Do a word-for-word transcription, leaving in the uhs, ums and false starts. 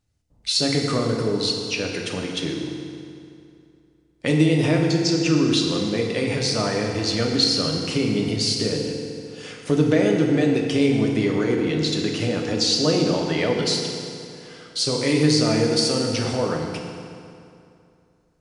Second Chronicles chapter twenty-two. And the inhabitants of Jerusalem made Ahaziah his youngest son king in his stead. For the band of men that came with the Arabians to the camp had slain all the eldest. So Ahaziah the son of Jehoram